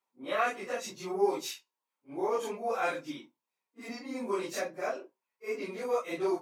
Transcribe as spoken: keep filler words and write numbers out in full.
nyaaki tati jiwooji, gooto ngu ardi, ɗiɗi ɗi ngoni caggal, e ɗi ndewa e dow